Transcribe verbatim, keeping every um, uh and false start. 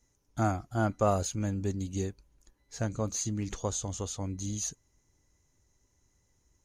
un impasse Men Beniguet, cinquante-six mille trois cent soixante-dix